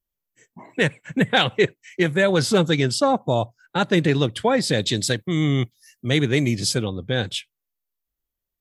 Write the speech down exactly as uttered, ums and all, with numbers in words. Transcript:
Now, now if, if that was something in softball, I think they look twice at you and say, hmm, maybe they need to sit on the bench.